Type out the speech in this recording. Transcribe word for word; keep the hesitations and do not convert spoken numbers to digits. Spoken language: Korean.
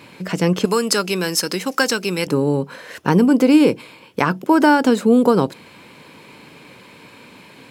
가장 기본적이면서도 효과적임에도 많은 분들이 약보다 더 좋은 건 없